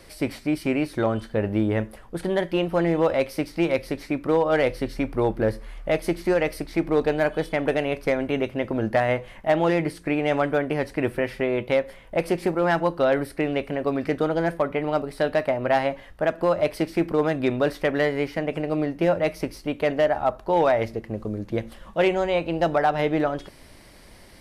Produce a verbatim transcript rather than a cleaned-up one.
Sixty series launch कर दी है। उसके अंदर तीन फ़ोन है, वो x sixty, x sixty pro और x sixty pro plus. X sixty और एक्स सिक्सटी प्रो के अंदर आपको स्नैपड्रैगन एट सेवेंटी देखने को मिलता है, एमोलेड स्क्रीन है, वन ट्वेंटी हर्ट्ज की रिफ्रेश रेट है। एक्स सिक्सटी प्रो में आपको कर्व स्क्रीन देखने को मिलती है, दोनों के अंदर फोर्टी एट मेगापिक्सल का कैमरा है, पर आपको एक्स सिक्सटी प्रो में गिम्बल स्टेबलाइजेशन देखने को मिलती है और एक्स सिक्सटी के अंदर आपको ओ आई एस देखने को मिलती है। और इन्होंने एक इनका बड़ा भाई भी लॉन्च